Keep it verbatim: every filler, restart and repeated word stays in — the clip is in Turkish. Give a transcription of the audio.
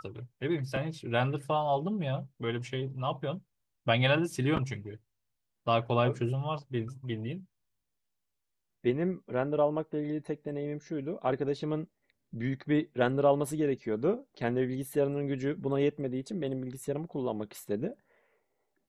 tabii. Ne bileyim sen hiç render falan aldın mı ya? Böyle bir şey ne yapıyorsun? Ben genelde siliyorum çünkü. Daha kolay bir Abi, çözüm var bil- bildiğin. benim render almakla ilgili tek deneyimim şuydu. Arkadaşımın büyük bir render alması gerekiyordu. Kendi bilgisayarının gücü buna yetmediği için benim bilgisayarımı kullanmak istedi.